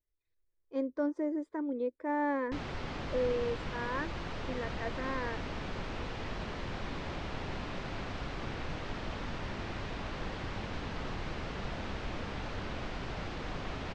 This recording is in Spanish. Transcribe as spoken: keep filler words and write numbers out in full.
Entonces esta muñeca eh, está en la casa.